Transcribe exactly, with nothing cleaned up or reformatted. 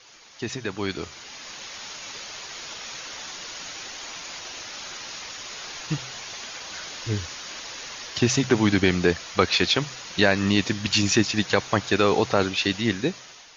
Kesinlikle buydu. Kesinlikle buydu benim de bakış açım. Yani niyetim bir cinsiyetçilik yapmak ya da o tarz bir şey değildi.